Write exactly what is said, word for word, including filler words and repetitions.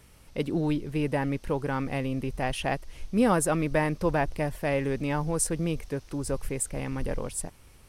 egy új védelmi program elindítását. Mi az, amiben tovább kell fejlődni ahhoz, hogy még több túzok fészkeljen Magyarország?